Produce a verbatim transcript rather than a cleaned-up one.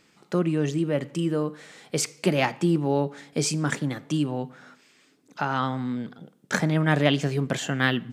es divertido, es creativo, es imaginativo, um, genera una realización personal